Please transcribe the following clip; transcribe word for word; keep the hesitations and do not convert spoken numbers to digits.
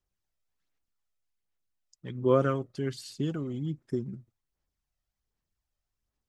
Agora o terceiro item.